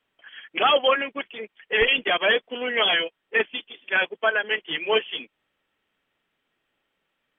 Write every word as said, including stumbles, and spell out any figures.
ngawubona ukuthi indaba ekhulunywayo esithi sila ku parliament emotion